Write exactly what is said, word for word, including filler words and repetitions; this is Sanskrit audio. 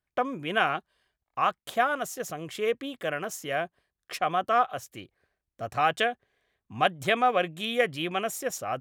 स्पष्टं विना आख्यानस्य संक्षेपीकरणस्य क्षमता अस्ति, तथा च मध्यमवर्गीयजीवनस्य साधनानि